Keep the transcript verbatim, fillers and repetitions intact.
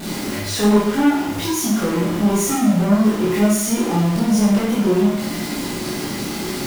Sur le plan piscicole, les Saint-Libandes est classé en deuxième catégorie.